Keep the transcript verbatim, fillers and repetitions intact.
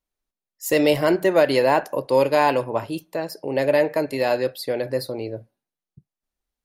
Semejante variedad otorga a los bajistas una gran cantidad de opciones de sonido.